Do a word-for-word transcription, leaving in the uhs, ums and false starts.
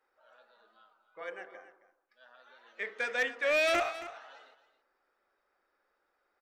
কয় না কা একটা দায়িত্ব